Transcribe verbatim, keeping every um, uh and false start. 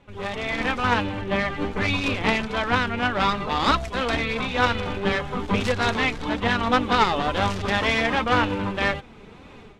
Three hands around and around, up the lady under. Me to the next, the gentleman follow, don't you dare to blunder.